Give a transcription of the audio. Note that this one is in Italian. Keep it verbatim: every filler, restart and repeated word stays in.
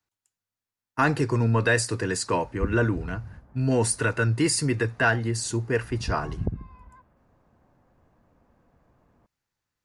Anche con un modesto telescopio la Luna mostra tantissimi dettagli superficiali.